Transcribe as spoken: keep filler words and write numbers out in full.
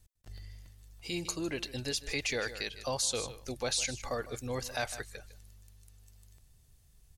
He included in this patriarchate also the western part of North Africa.